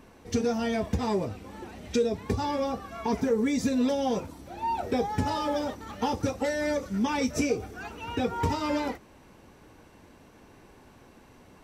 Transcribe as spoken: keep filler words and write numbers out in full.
to the higher power, to the power of the risen Lord, the power of the Almighty, the power